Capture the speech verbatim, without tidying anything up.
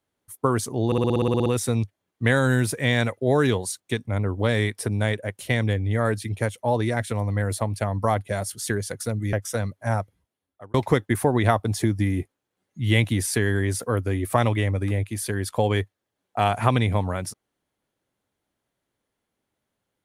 first listen. Mariners and Orioles getting underway tonight at Camden Yards. You can catch all the action on the Mariners hometown broadcast with SiriusXM V X M app. Uh, real quick, before we hop into the Yankees series or the final game of the Yankees series, Colby, uh, how many home runs?